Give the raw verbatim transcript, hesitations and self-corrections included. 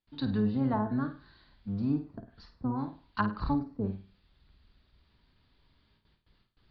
de Gélannes, dix, cent à Crancé.